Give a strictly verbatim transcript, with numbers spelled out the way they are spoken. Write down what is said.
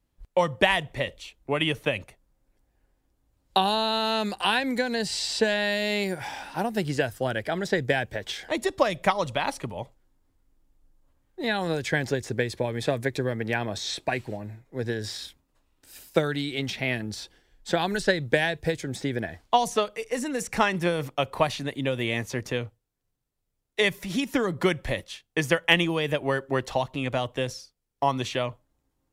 or bad pitch? What do you think? Um, I'm going to say, I don't think he's athletic. I'm going to say bad pitch. I did play college basketball. Yeah, I don't know that translates to baseball. We saw Victor Wembanyama spike one with his thirty-inch hands. So I'm going to say bad pitch from Stephen A. Also, isn't this kind of a question that you know the answer to? If he threw a good pitch, is there any way that we're we're talking about this on the show?